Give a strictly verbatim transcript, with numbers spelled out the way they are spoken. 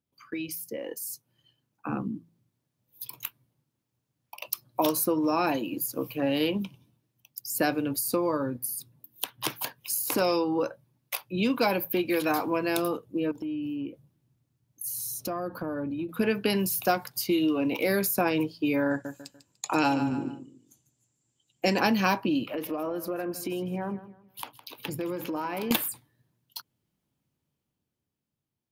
Priest is. Um, also lies, okay? Seven of Swords. So you got to figure that one out. We have the Star card. You could have been stuck to an air sign here. Um, and unhappy as well as what I'm seeing here. Because there was lies.